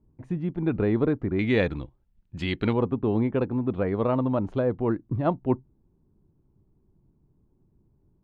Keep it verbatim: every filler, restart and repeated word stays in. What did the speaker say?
Taxi ജീപ്പിന്റെ ഡ്രൈവറെ തിരയുകയായിരുന്നു. ജീപ്പിന് പുറത്ത് തൂങ്ങിക്കിടക്കുന്നത് ഡ്രൈവറാണെന്ന് മനസ്സിലായപ്പോൾ ഞാൻ പൊട്ടി